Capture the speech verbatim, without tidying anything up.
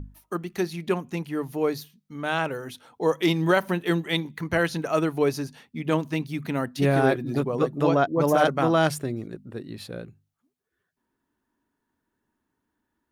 or because you don't think your voice matters, or in reference in in comparison to other voices, you don't think you can Yeah, articulate it as the well? the Like, the what la the what's that la the about? last thing that that you said.